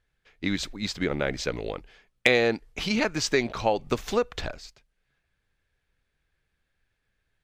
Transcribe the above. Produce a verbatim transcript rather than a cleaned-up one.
He was he used to be on ninety-seven point one. And he had this thing called the flip test.